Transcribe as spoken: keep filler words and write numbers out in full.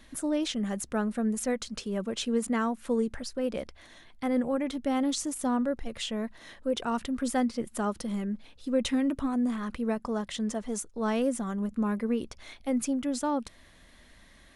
Consolation had sprung from the certainty of which he was now fully persuaded, and in order to banish the sombre picture which often presented itself to him, he returned upon the happy recollections of his liaison with Marguerite, and seemed resolved